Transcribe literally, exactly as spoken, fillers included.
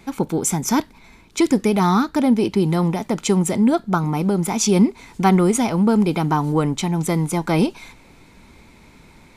phục vụ sản xuất. Trước thực tế đó, các đơn vị thủy nông đã tập trung dẫn nước bằng máy bơm dã chiến và nối dài ống bơm để đảm bảo nguồn cho nông dân gieo cấy.